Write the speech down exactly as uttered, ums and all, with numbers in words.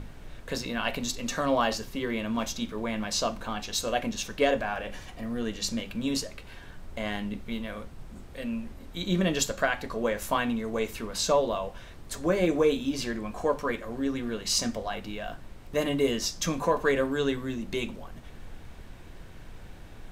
because you know I can just internalize the theory in a much deeper way in my subconscious, so that I can just forget about it and really just make music. And you know, and even in just a practical way of finding your way through a solo, it's way way easier to incorporate a really really simple idea than it is to incorporate a really really big one.